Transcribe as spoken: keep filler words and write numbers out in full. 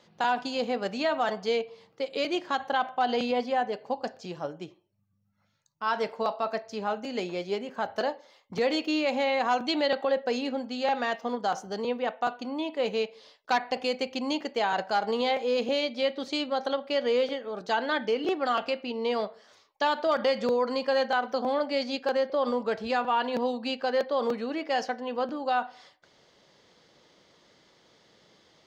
ਤਾਂ ਕਿ ਇਹ ਵਧੀਆ ਬਣ ਜੇ। ਤੇ ਇਹਦੀ ਖਾਤਰ ਆਪਾਂ ਲਈ ਹੈ ਜੀ ਆ ਦੇਖੋ ਕੱਚੀ ਹਲਦੀ। ਆ ਦੇਖੋ ਆਪਾਂ ਕੱਚੀ ਹਲਦੀ ਲਈ ਹੈ ਜੀ ਇਹਦੀ ਖਾਤਰ, ਜਿਹੜੀ ਕਿ ਇਹ ਹਲਦੀ ਮੇਰੇ ਕੋਲੇ ਪਈ ਹੁੰਦੀ ਹੈ। ਮੈਂ ਤੁਹਾਨੂੰ ਦੱਸ ਦਿੰਦੀ ਹਾਂ ਵੀ ਆਪਾਂ ਕਿੰਨੀ ਕੁ ਇਹ ਕੱਟ ਕੇ ਤੇ ਕਿੰਨੀ ਕੁ ਤਿਆਰ ਕਰਨੀ ਹੈ। ਇਹ ਜੇ ਤੁਸੀਂ ਮਤਲਬ ਕਿ ਰੇਜ਼ ਰੋਜ਼ਾਨਾ ਡੇਲੀ ਬਣਾ ਕੇ ਪੀਂਦੇ ਹੋ ਤਾਂ ਤੁਹਾਡੇ ਜੋੜ ਨਹੀਂ ਕਦੇ ਦਰਦ ਹੋਣਗੇ ਜੀ, ਕਦੇ ਤੁਹਾਨੂੰ ਗਠੀਆ ਵਾ ਨਹੀਂ ਹੋਊਗੀ, ਕਦੇ ਤੁਹਾਨੂੰ ਯੂਰਿਕ ਐਸਿਡ ਨਹੀਂ ਵਧੂਗਾ।